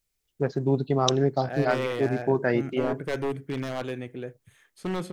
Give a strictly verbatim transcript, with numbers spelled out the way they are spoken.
जैसे दूध के मामले में काफी अरे आगे जो यार रिपोर्ट आई तुम थी यार। ऊँट का दूध पीने वाले निकले। सुनो